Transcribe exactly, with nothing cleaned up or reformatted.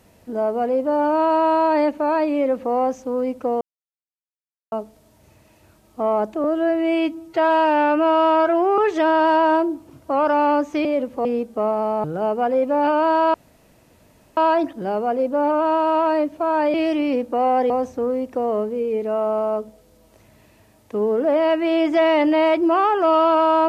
Labaliba e fair fosuiko Atulvita maruja Orasir foipa Labaliba Labaliba e fair fosuiko virak Tulevizen egy malom